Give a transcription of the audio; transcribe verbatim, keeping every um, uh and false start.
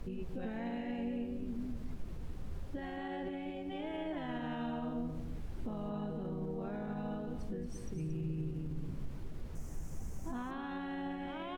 Be brave, letting it out for the world to see. I